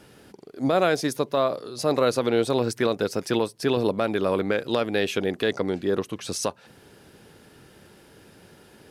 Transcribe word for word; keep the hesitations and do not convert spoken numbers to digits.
Mä näin siis tota Sunrise Avenuen sellaisessa tilanteessa, että silloin, silloisella bändillä olimme Live Nationin keikkamyyntiedustuksessa